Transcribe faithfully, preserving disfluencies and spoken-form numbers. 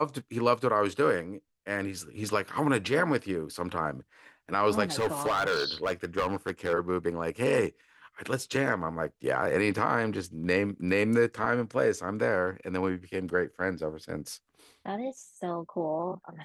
loved, he loved what I was doing. And he's he's like, I want to jam with you sometime. And I was oh like so gosh. flattered, like the drummer for Caribou being like, hey, let's jam. I'm like, yeah, anytime. Just name name the time and place. I'm there. And then we became great friends ever since. That is so cool.